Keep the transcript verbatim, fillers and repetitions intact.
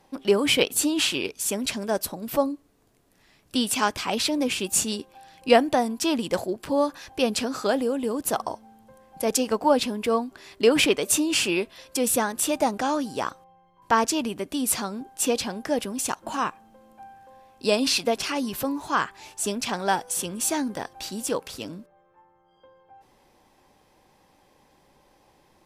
流水侵蚀形成的丛峰。地壳抬升的时期，原本这里的湖泊变成河流流走，在这个过程中，流水的侵蚀就像切蛋糕一样，把这里的地层切成各种小块，岩石的差异风化形成了形象的啤酒瓶。